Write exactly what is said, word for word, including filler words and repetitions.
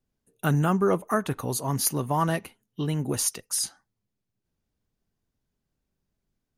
a number of articles on Slavonic linguistics.